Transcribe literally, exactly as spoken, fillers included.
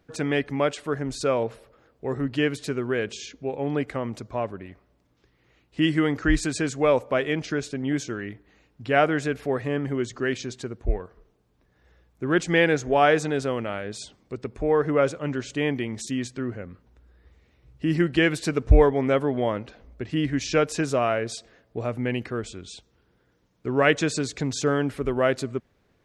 to make much for himself or who gives to the rich will only come to poverty. He who increases his wealth by interest and usury gathers it for him who is gracious to the poor. The rich man is wise in his own eyes, but the poor who has understanding sees through him. He who gives to the poor will never want, but he who shuts his eyes will have many curses. The righteous is concerned for the rights of the